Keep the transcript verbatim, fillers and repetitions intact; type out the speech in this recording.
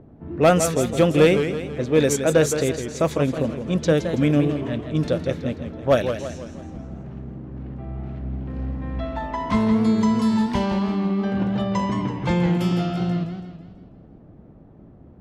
Plans for Jonglei, as well as other states suffering from inter-communal and inter-ethnic violence.